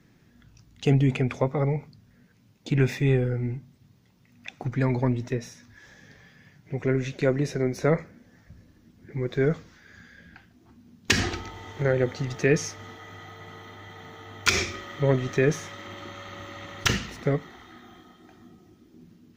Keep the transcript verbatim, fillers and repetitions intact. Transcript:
cam deux et cam trois, pardon, qui le fait euh, coupler en grande vitesse. Donc la logique câblée, ça donne ça, le moteur. Là il a petite vitesse, grande vitesse, stop.